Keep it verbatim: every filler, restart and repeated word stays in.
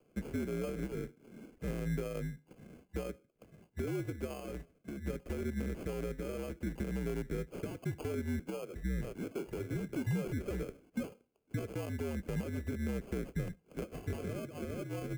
computer, obviously. And um, got, there was a guy who got played in Minnesota that I liked him a little bit. Doctor Clayton's brother. Uh, Mister Clayton, Mister Clayton. Okay. No, that's where I'm going from. I just didn't know his first name. I heard, I heard one